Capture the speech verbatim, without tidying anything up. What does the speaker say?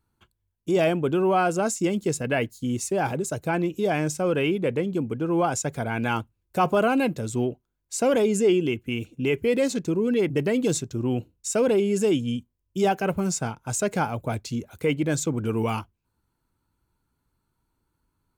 Iyayen budurwa za su yanke sadaki sai a haɗu tsakanin iyayen saurayi da dangin budurwa a saka rana. Kafin ranar ta zo, saurayi zai yi lefe, lefe dai suturu ne da dangin suturu. Saurayi zai yi iya ƙarfinsa a saka akwati a kai gidan su budurwa.